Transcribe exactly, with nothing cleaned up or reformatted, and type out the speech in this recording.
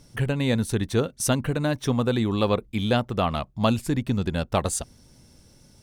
ഘടനയനുസരിച്ച് സംഘടനാ ചുമതലയുള്ളവർ ഇല്ലാത്തതാണ് മത്സരിക്കുന്നതിന് തടസ്സം